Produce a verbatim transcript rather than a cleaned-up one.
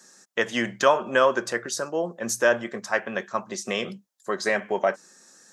If you don't know the ticker symbol, instead you can type in the company's name. For example, if I